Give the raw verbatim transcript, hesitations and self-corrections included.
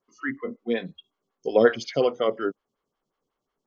frequent wind. The largest helicopter